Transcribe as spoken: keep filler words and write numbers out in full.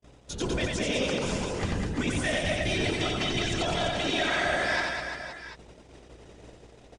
Stupidity! We said